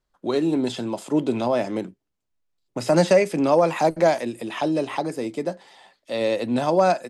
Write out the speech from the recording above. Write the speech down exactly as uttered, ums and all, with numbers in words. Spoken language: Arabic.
وايه اللي مش المفروض ان هو يعمله. بس انا شايف ان هو الحاجه ال- الحل لحاجه زي كده، آه، ان هو